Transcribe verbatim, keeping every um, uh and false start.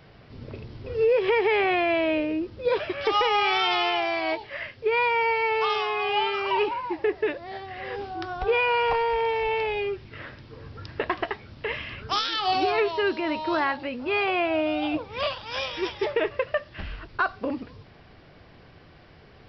Yay! Yay! Yay! Yay! You're so good at clapping. Yay! Up, boom.